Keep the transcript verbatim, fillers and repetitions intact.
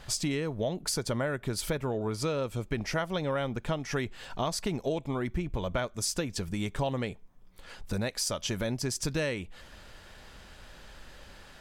Last year, wonks at America's Federal Reserve have been travelling around the country asking ordinary people about the state of the economy. The next such event is today.